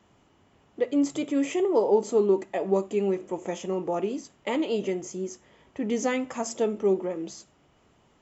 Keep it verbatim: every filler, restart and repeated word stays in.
The institution will also look at working with professional bodies and agencies to design custom programmes